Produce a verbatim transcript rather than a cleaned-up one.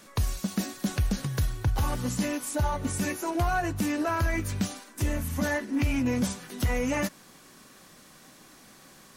Opposites, opposites, oh what a delight. Different meanings, day and